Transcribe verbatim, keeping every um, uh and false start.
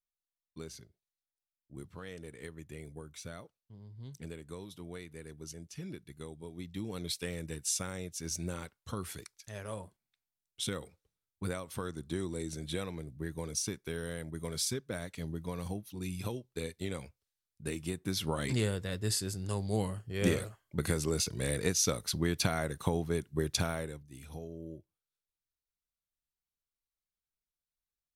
listen, we're praying that everything works out mm-hmm. and that it goes the way that it was intended to go. But we do understand that science is not perfect at all. So without further ado, ladies and gentlemen, we're going to sit there and we're going to sit back and we're going to hopefully hope that, you know, they get this right. Yeah, that this is no more. Yeah. yeah. Because listen, man, it sucks. We're tired of COVID. We're tired of the whole